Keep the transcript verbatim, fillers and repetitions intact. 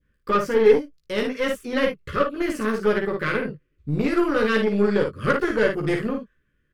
कसैले एनएसईलाई ठग्ने साहस गरेको कारण मेरो लगानी मूल्य घट्दै गएको देख्नु